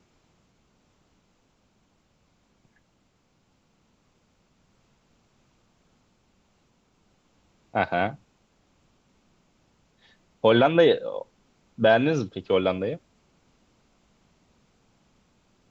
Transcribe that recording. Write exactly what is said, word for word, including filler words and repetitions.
Aha. Hollanda'yı beğendiniz mi peki Hollanda'yı?